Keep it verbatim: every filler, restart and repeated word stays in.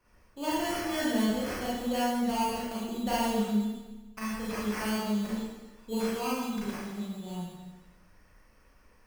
Lessons Movement study young data and ecology after two thousand is running this in